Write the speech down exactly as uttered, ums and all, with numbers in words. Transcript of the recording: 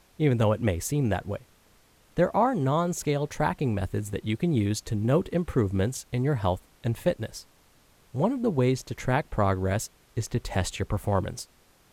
even though it may seem that way. There are non-scale tracking methods that you can use to note improvements in your health and fitness. One of the ways to track progress is to test your performance.